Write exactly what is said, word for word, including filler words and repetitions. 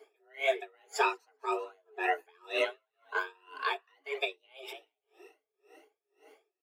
agree that the Red Sox are probably the better value. Uh, I, I think they, I,